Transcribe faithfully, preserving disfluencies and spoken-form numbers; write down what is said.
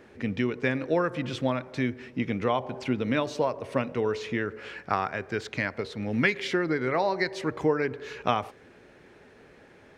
You can do it then, or if you just want it to, you can drop it through the mail slot, the front doors here uh, at this campus, and we'll make sure that it all gets recorded. Uh,